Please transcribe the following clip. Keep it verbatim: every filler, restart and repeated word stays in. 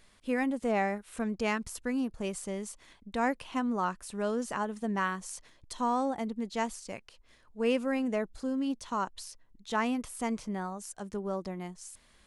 Here and there, from damp springy places, dark hemlocks rose out of the mass, tall and majestic, wavering their plumy tops, giant sentinels of the wilderness.